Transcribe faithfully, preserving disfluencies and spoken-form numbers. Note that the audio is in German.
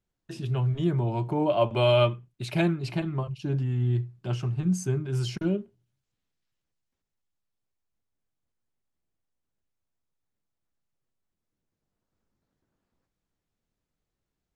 Ich noch nie in Marokko, aber ich kenne ich kenn manche, die da schon hin sind. Ist es schön?